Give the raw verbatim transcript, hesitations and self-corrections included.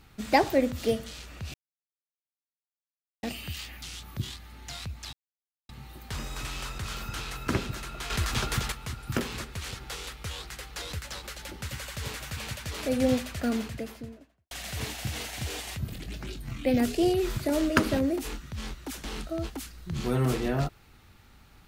Da perché? Soy un campesino. Ven aquí, zombie, zombie. Oh. Bueno, ya.